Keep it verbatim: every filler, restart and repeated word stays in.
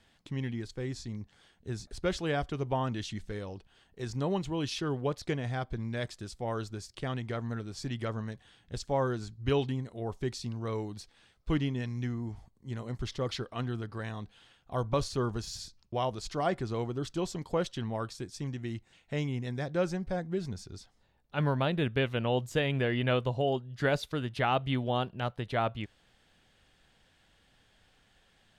community is facing is, especially after the bond issue failed, is no one's really sure what's going to happen next as far as this county government or the city government, as far as building or fixing roads, putting in new, you know, infrastructure under the ground. Our bus service, while the strike is over, there's still some question marks that seem to be hanging, and that does impact businesses. I'm reminded a bit of an old saying there, you know, the whole dress for the job you want, not the job you